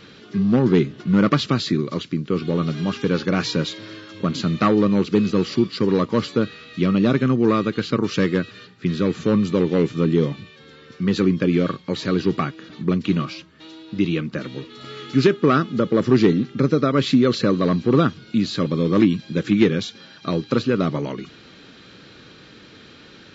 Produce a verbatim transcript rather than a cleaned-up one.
Molt bé, no era pas fàcil. Els pintors volen atmosferes grasses. Quan s'entaulen els vents del sud sobre la costa, hi ha una llarga nuvolada que s'arrossega fins al fons del golf de Lleó. Més a l'interior, el cel és opac, blanquinós, diríem tèrbol. Josep Pla, de Palafrugell, retratava així el cel de l'Empordà, i Salvador Dalí, de Figueres, el traslladava a l'oli.